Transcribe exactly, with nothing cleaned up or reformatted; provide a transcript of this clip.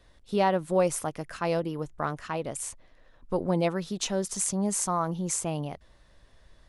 He had a voice like a coyote with bronchitis, but whenever he chose to sing his song, he sang it.